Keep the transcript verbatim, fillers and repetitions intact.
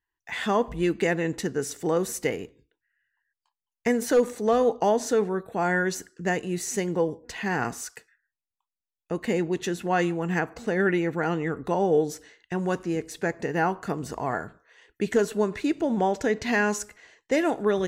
help you get into this flow state. And so flow also requires that you single task, okay, which is why you want to have clarity around your goals and what the expected outcomes are. Because when people multitask, they don't really